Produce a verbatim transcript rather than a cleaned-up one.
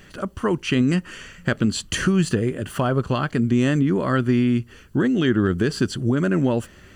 approaching. Happens Tuesday at five o'clock. And Deanne, you are the ringleader of this. It's Women in Wealth.